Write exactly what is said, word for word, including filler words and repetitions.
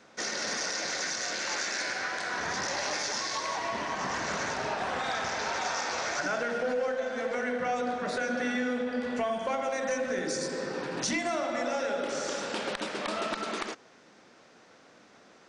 Another forward that we are very proud to present to you from Family Dentist, Gino Milados.